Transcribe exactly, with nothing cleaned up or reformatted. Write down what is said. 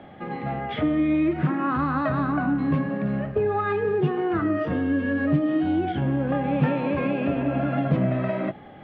池塘鸳鸯戏水。